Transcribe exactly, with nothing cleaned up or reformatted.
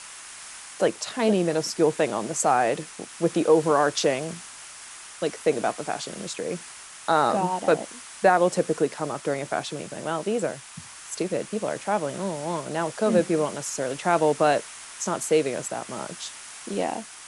like tiny minuscule thing on the side with the overarching like thing about the fashion industry. Um, Got but it. That will typically come up during a fashion week. Like, well, these are stupid. People are traveling. Oh, oh. Now with COVID, people don't necessarily travel, but it's not saving us that much. Yeah.